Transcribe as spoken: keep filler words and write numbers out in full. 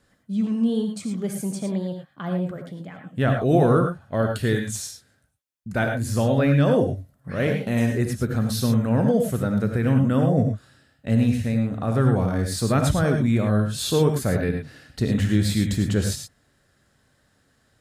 You need to listen to me. I am breaking down. Yeah, or our kids, that is all they know, right? And it's become so normal for them that they don't know anything otherwise. So that's why we are so excited to introduce you to just